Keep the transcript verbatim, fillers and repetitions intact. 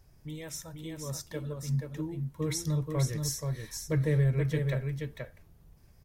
Miyazaki was developing two personal projects, but they were rejected.